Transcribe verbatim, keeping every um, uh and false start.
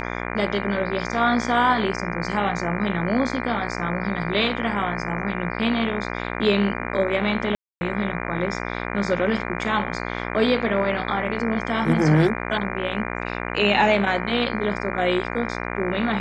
la tecnología está avanzada, listo, entonces avanzamos en la música, avanzamos en las letras, avanzamos en los géneros y en, obviamente, los medios en los cuales nosotros lo escuchamos. Oye, pero bueno, ahora que tú me estabas mencionando uh-huh. también, eh, además de, de los tocadiscos, tú me imagino